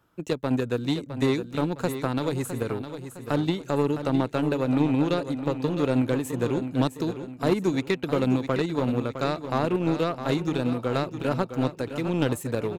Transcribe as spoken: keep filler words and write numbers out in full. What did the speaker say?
ಅಂತ್ಯ ಪಂದ್ಯದಲ್ಲಿ ದೇವ್ ಪ್ರಮುಖ ಸ್ಥಾನ ವಹಿಸಿದರು. ಅಲ್ಲಿ ಅವರು ತಮ್ಮ ತಂಡವನ್ನು ನೂರ ಇಪ್ಪತ್ತೊಂದು ರನ್ ಗಳಿಸಿದರು ಮತ್ತು ಐದು ವಿಕೆಟ್ಗಳನ್ನು ಪಡೆಯುವ ಮೂಲಕ ಆರುನೂರ ಐದು ರನ್ನುಗಳ ಬೃಹತ್ ಮೊತ್ತಕ್ಕೆ ಮುನ್ನಡೆಸಿದರು.